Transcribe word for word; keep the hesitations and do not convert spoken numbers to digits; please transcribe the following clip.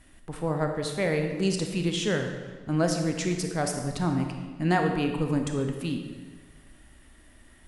Before Harper's Ferry, Lee's defeat is sure, unless he retreats across the Potomac, and that would be equivalent to a defeat.